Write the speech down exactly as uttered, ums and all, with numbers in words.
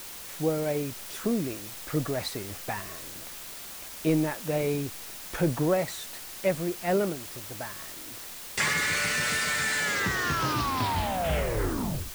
were a truly progressive band, in that they progressed every element of the band.